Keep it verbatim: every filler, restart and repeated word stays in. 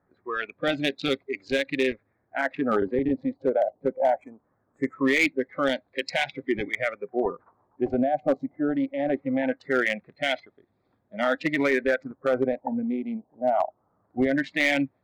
is where the president took executive action, or his agencies took, took action to create the current catastrophe that we have at the border. It is a national security and a humanitarian catastrophe. And I articulated that to the president in the meeting now. We understand